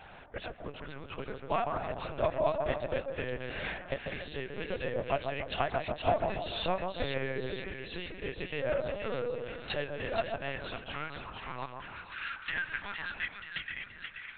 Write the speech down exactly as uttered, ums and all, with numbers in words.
udtrykket fra, og han står for, at, at, at hvis briterne faktisk ikke trækker sig trækker, så se det der tal, altså,